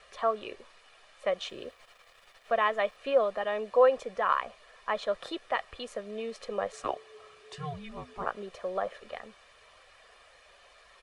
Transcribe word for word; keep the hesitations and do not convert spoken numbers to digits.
tell you," said she, "but as I feel that I am going to die, I shall keep that piece of news to myself till you have brought me to life again."